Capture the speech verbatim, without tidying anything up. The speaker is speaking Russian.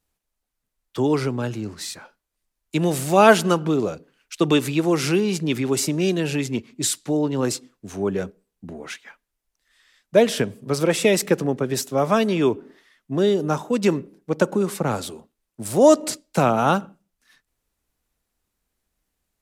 тоже молился. Ему важно было, чтобы в его жизни, в его семейной жизни исполнилась воля Божья. Дальше, возвращаясь к этому повествованию, мы находим вот такую фразу. «Вот та,